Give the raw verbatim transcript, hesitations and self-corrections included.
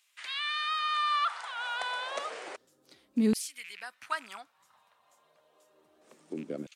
Mais aussi des débats poignants. Vous me permettez.